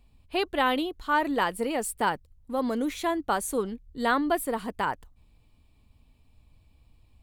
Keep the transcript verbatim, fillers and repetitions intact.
हे प्राणी फार लाजरे असतात व मनुष्यांपासून लांबच राहतात.